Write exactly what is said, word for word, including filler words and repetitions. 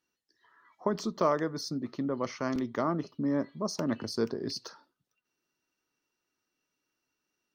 Heutzutage wissen die Kinder wahrscheinlich gar nicht mehr, was eine Kassette ist.